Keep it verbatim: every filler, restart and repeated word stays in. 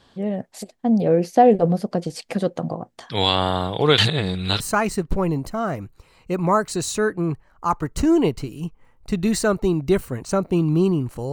를 한 열 살 넘어서까지 지켜줬던 것 같아. 와, 오래 했나? Decisive point in time. It marks a certain opportunity to do something different, something meaningful.